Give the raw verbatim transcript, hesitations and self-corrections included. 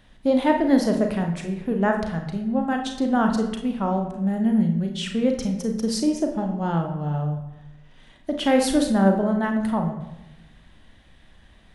The inhabitants of the country, who loved hunting, were much delighted to behold the manner in which we attempted to seize upon Wauwau. The chase was noble and uncommon.